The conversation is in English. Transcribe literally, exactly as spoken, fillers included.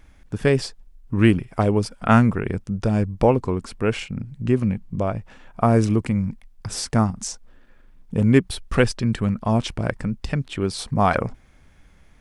The face, really, I was angry at the diabolical expression given it by eyes looking askance, and lips pressed into an arch by a contemptuous smile.